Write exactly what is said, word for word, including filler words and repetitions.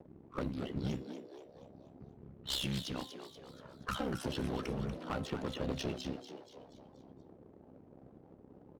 和粘液。虚假看似是某种残缺不全的肢体，